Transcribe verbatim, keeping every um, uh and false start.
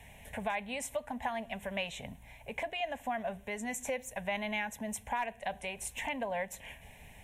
provide useful, compelling information. It could be in the form of business tips, event announcements, product updates, trend alerts,